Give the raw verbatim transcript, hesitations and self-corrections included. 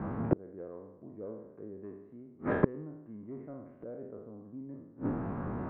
Zawiarą udział w tej edycji syn pięćdziesiąt cztery, to są gminy